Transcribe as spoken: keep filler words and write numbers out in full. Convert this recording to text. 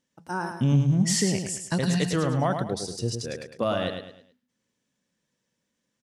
Five, mm-hmm. six. Okay. It's, it's a remarkable statistic, but